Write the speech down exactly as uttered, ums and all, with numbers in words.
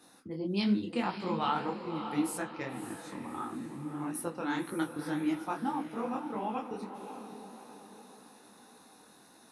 delle mie amiche a provarlo, quindi pensa che insomma, mhmm, non è stata neanche una cosa mia fa: "No, prova, prova così"